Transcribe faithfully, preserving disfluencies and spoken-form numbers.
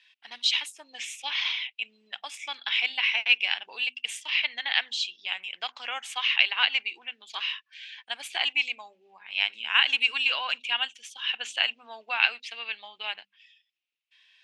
أنا مش حاسة إن الصح إن أصلًا أحِل حاجة، أنا باقول لِك الصح إن أنا أمشي، يعني ده قرار صح، العقل بيقول إنه صح، أنا بس قلبي اللي موجوع، يعني عقلي بيقول لي آه أنتِ عملتِ الصح، بس قلبي موجوع أوي بسبب الموضوع ده.